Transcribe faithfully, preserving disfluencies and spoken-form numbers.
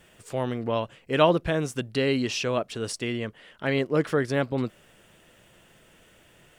performing well. It all depends the day you show up to the stadium. I mean, look, for example, in the